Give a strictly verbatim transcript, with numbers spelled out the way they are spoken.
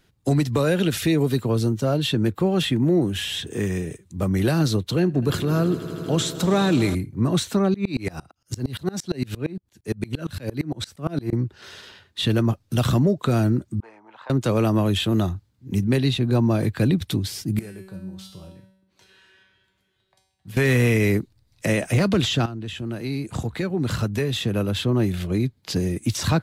ומתברר לפי רוביק רוזנטל שמקור השימוש אה, במילה הזאת טרמפ הוא בכלל אוסטרלי, מאוסטרליה. זה נכנס לעברית אה, בגלל חיילים אוסטרלים שלחמו כאן במלחמת העולם הראשונה. נדמה לי שגם האקליפטוס הגיע לכאן מאוסטרליה. והיה בלשן לשונאי חוקר ומחדש של הלשון העברית, יצחק